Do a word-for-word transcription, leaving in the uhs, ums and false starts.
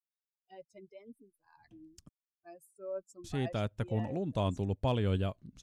äh, Tendensin sagen. Weißt du, zum siitä, Beispiel, että kun lunta on tullut paljon ja